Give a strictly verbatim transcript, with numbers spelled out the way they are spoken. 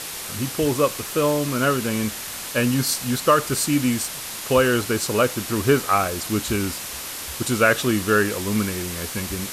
He pulls up the film and everything, and, and you you start to see these players they selected through his eyes, which is which is actually very illuminating, I think. And